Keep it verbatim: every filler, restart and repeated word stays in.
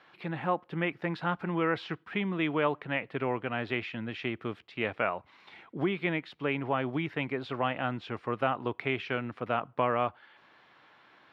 we can help to make things happen. We're a supremely well-connected organization in the shape of T F L. We can explain why we think it's the right answer for that location, for that borough,